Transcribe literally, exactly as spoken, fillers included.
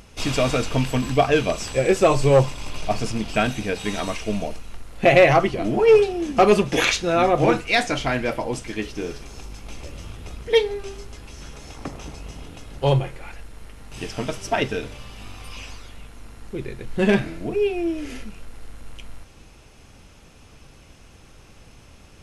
Sieht so aus, als kommt von überall was. Ja, ist auch so. Ach, das sind die kleinen Viecher, deswegen einmal Strommord. Hey, hab ich ja. Ui. Aber so schnell. Aber und erster Scheinwerfer ausgerichtet. Bling. Oh mein Gott. Jetzt kommt das zweite. Ui, Dede. Ui.